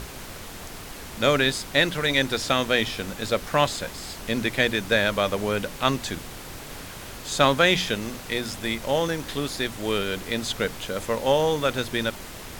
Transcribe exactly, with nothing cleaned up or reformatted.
Notice entering into salvation is a process, indicated there by the word unto. Salvation is the all-inclusive word in Scripture for all that has been